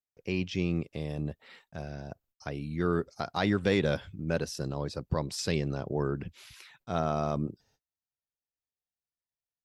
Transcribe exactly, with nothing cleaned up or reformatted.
aging and uh, Ayur, Ayurveda medicine. I always have problems saying that word. Um,